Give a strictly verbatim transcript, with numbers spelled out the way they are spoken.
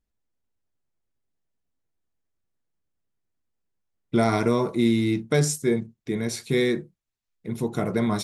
Claro, y pues te- tienes que enfocar demasiado